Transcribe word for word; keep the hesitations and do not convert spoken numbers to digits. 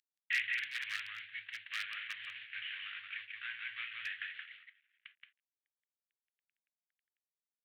È il primo romanzo in cui quasi il famoso personaggio Hannibal Lecter.